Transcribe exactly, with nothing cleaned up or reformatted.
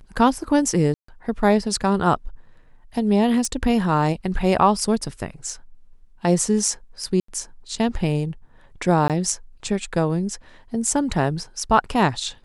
The consequence is her price has gone up, and man has to pay high and pay all sorts of things. Ices, sweets, champagne, drives, church-goings, and sometimes spot cash.